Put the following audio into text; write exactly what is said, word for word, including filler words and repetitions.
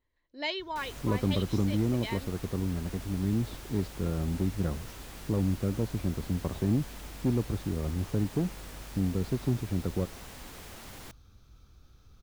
La temperatura ambient a la plaça de Catalunya en aquests moments és de vuit graus, la humitat del seixanta-cinc per cent i la pressió atmosfèrica de set-cents seixanta-quatre.